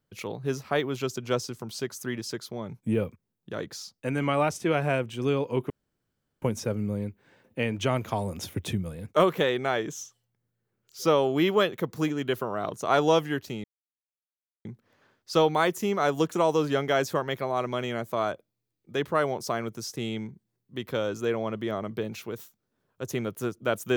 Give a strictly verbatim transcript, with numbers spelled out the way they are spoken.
Mitchell. His height was just adjusted from six three to six one. Yep. Yikes. And then my last two, I have Jahlil Okafor, zero point seven million dollars, and John Collins for two million dollars. Okay, nice. So we went completely different routes. I love your team. So my team, I looked at all those young guys who aren't making a lot of money, and I thought they probably won't sign with this team because they don't want to be on a bench with a team that's that's this